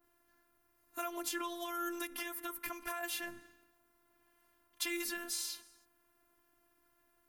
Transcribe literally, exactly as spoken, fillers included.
And I want you to learn the gift of compassion. Jesus